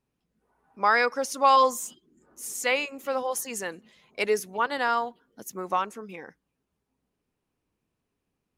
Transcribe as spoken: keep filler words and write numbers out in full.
Mario Cristobal's saying for the whole season. It is one and oh. Let's move on from here.